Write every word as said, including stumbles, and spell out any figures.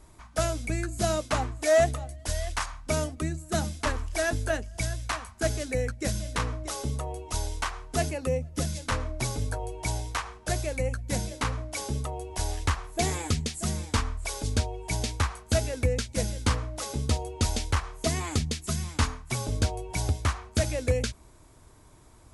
Bambisa bate, bambisa fete fete, take a lick, take a lick, take a lick, fat, take a lick, fat, take a lick.